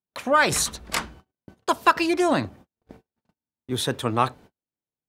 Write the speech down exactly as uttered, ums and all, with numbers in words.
Christ! What the fuck are you doing? You said to knock